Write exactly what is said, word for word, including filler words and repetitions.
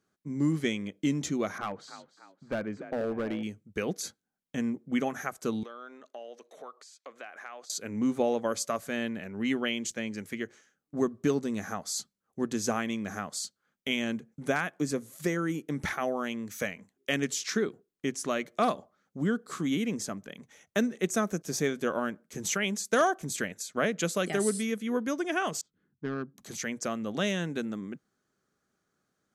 moving into a house that is already built, and we don't have to learn all the quirks of that house and move all of our stuff in and rearrange things and figure. We're building a house. We're designing the house. And that is a very empowering thing. And it's true. It's like, oh, we're creating something. And it's not that to say that there aren't constraints. There are constraints, right? Just like yes. there would be if you were building a house. There are constraints on the land and the